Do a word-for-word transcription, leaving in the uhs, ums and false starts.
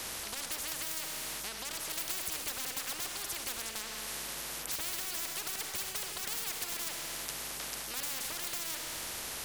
বলতেছে যে বড় ছেলেকেই চিনতে পারে না, আমাকেও চিনতে পারে না। সেই লোক একেবারে তিন দিন পরেই একেবারে মানে শরীরে